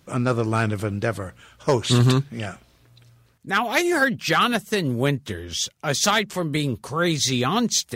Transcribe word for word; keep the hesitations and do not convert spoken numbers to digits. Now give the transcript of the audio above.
another line of endeavor, host. Mm-hmm. Yeah. Now, I heard Jonathan Winters, aside from being crazy on stage,